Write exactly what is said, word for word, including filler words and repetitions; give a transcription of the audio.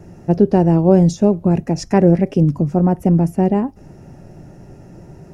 Garatuta dagoen software kaskar horrekin konformatzen bazara,